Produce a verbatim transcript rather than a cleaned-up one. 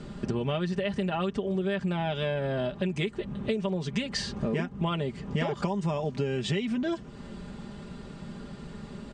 Maar we zitten echt in de auto onderweg naar uh, een gig. Een van onze gigs. Oh. Ja. Marnik. Ja, toch? Canva op de zevende.